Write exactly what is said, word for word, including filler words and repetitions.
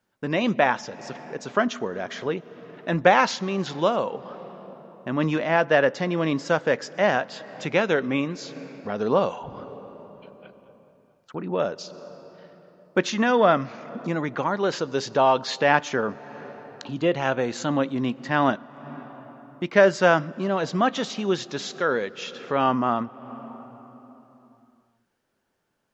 The name Basset, it's a, it's a French word actually, and basse means low. And when you add that attenuating suffix et, together it means rather low. That's what he was. But you know, um, you know, regardless of this dog's stature, he did have a somewhat unique talent. Because, uh, you know, as much as he was discouraged from um,